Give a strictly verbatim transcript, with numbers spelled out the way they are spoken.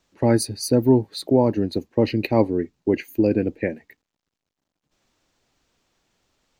surprised several squadrons of Prussian cavalry which fled in a panic.